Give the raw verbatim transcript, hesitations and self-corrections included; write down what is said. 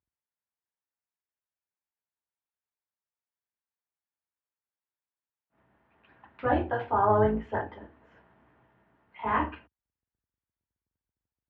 Write the following sentence. Tack